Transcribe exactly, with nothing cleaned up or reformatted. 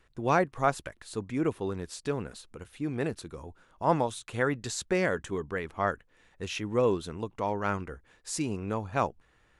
The wide prospect, so beautiful in its stillness but a few minutes ago, almost carried despair to her brave heart as she rose and looked all round her, seeing no help.